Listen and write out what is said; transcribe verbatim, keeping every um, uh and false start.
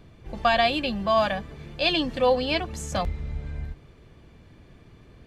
Para ir embora, ele entrou em erupção.